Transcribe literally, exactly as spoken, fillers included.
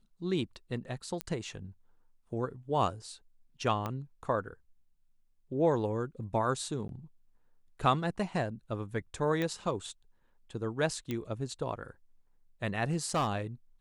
leaped in exultation, for it was John Carter, warlord of Barsoom, come at the head of a victorious host to the rescue of his daughter, and at his side